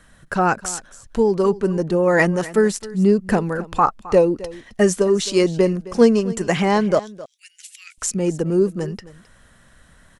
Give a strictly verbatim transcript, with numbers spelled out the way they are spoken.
Cox pulled open the door, and the first newcomer popped out, as though she had been clinging to the handle when the fox made the movement.